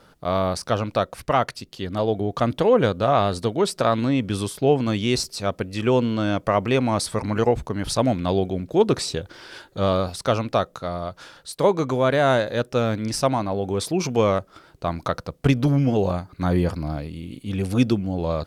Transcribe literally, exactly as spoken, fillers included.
скажем так, в практике налогового контроля, да, а с другой стороны, безусловно, есть определенная проблема с формулировками в самом налоговом кодексе. Скажем так, строго говоря, это не сама налоговая служба там как-то придумала, наверное, и, или выдумала